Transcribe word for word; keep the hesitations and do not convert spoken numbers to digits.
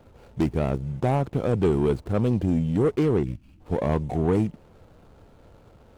because Doctor Adu is coming to your area for a great